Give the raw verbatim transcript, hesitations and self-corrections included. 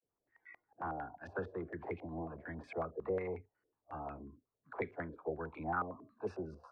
uh, especially if you're taking a lot of drinks throughout the day, um, quick drinks while working out. This is